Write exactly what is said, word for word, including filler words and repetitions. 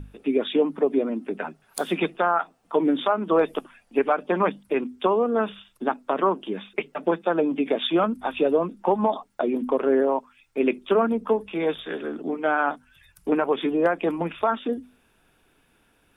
investigación propiamente tal. Así que está comenzando esto de parte nuestra. En todas las, las parroquias está puesta la indicación hacia dónde, cómo hay un correo electrónico que es una, una posibilidad que es muy fácil,